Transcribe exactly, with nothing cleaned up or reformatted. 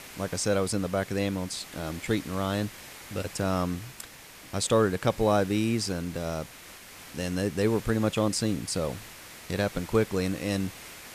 like I said, I was in the back of the ambulance um, treating Ryan, but um, I started a couple I Vs, and uh, then they, they were pretty much on scene, so it happened quickly. And, and